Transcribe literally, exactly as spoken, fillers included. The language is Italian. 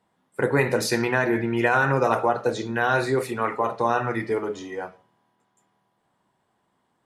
Frequenta il seminario di Milano dalla quarta ginnasio fino al quarto anno di teologia.